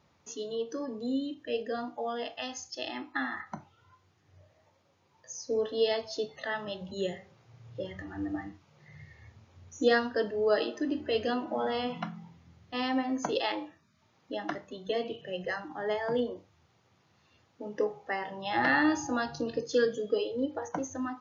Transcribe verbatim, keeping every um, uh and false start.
sini tuh dipegang oleh S C M A, Surya Citra Media, ya teman-teman. Yang kedua itu dipegang oleh M N C N, yang ketiga dipegang oleh Link. Untuk pairnya semakin kecil juga ini pasti semakin